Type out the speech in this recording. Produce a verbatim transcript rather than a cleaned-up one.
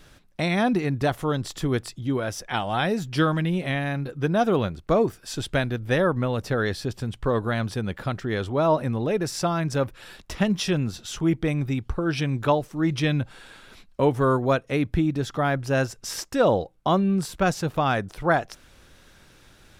And in deference to its U S allies, Germany and the Netherlands both suspended their military assistance programs in the country as well in the latest signs of tensions sweeping the Persian Gulf region over what A P describes as still unspecified threats.